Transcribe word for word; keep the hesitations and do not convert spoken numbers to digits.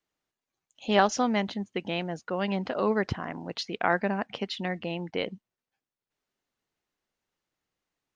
He also mentions the game as going into overtime, which the Argonaut Kitchener game did.